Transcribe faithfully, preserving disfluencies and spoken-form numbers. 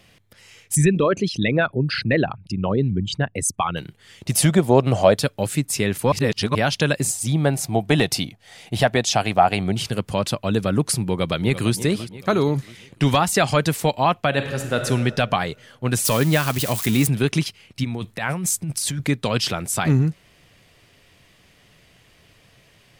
Sie sind deutlich länger und schneller, die neuen Münchner S-Bahnen. Die Züge wurden heute offiziell vorgestellt. Der Hersteller ist Siemens Mobility. Ich habe jetzt Charivari-München-Reporter Oliver Luxemburger bei mir. Grüß dich. Hallo. Du warst ja heute vor Ort bei der Präsentation mit dabei. Und es sollen ja, habe ich auch gelesen, wirklich die modernsten Züge Deutschlands sein. Mhm.